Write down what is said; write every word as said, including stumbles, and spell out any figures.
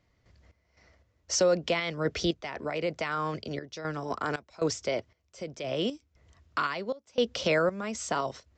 So again, repeat that. Write it down in your journal on a Post-it. Today, I will take care of myself